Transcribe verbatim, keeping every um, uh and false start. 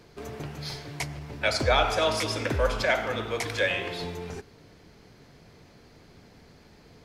As God tells us in the first chapter of the book of James,